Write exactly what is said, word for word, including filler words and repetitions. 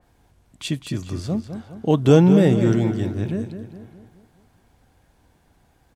çift yıldızın o dönme yörüngeleri